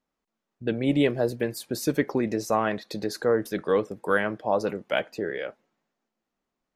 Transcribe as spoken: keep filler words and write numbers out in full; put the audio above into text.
The medium has been specifically designed to discourage the growth of gram-positive bacteria.